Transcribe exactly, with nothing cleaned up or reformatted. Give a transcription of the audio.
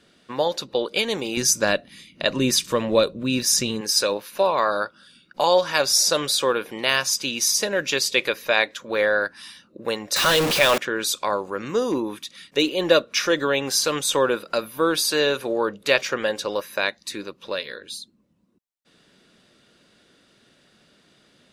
multiple enemies that, at least from what we've seen so far, all have some sort of nasty synergistic effect where when time counters are removed, they end up triggering some sort of aversive or detrimental effect to the players.